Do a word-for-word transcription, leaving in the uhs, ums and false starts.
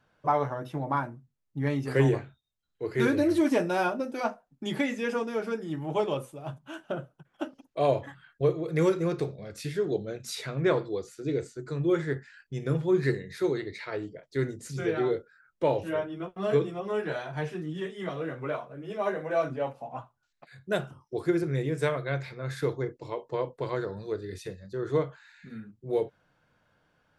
八个小时听我骂你，你愿意接受吗？可以，我可以。对，那就简单啊，那对吧？你可以接受，那就说你不会裸辞啊。哦，我我你我你我懂了。其实我们强调裸辞这个词，更多是你能否忍受这个差异感，就是你自己的这个抱负。是啊，你能不能你能不能忍，还是你一一秒都忍不了了？你一秒忍不了，你就要跑啊。那我可以这么理解，因为咱们刚才谈到社会不好不好不好找工作这个现象，就是说，嗯，我